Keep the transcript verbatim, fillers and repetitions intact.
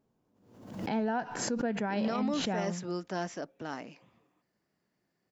A lot, super dry and Normal fares shell. will thus apply.